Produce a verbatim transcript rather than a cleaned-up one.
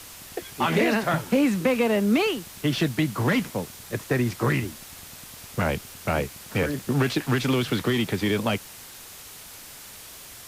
On his terms. He's bigger than me. He should be grateful. Instead, he's greedy. Right, right. Yeah. Richard, Richard Lewis was greedy because he didn't like